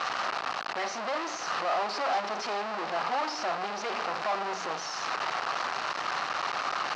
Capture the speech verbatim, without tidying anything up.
Residents were also entertained with a host of music performances.